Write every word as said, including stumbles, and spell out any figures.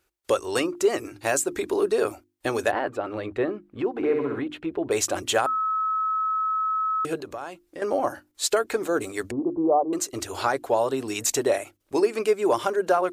But LinkedIn has the people who do. And with ads on LinkedIn, you'll be able to reach people based on job to buy and more. Start converting your B two B audience into high-quality leads today. We'll even give you a one hundred dollars